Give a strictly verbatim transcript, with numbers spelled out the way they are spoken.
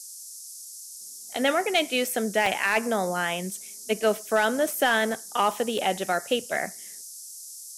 And then we're going to do some diagonal lines that go from the sun off of the edge of our paper.